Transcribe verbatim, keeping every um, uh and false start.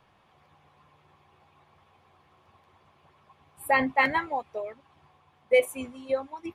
Santana Motor decidió modificar